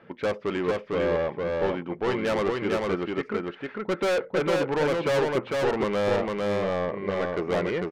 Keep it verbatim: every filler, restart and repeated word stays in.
участвали в, в, в този добой, няма да спира следващия кръг, което е едно добро начало, начало форма на, на, на наказание.